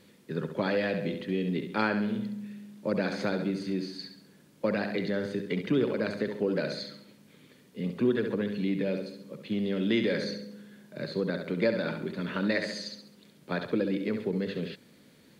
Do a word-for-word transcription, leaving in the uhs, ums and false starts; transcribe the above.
is required between the Army, other services, other agencies, including other stakeholders, including community leaders, opinion leaders, uh, so that together we can harness particularly information